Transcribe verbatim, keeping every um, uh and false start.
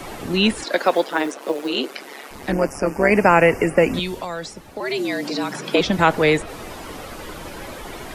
at least a couple times a week. And what's so great about it is that you are supporting your detoxification pathways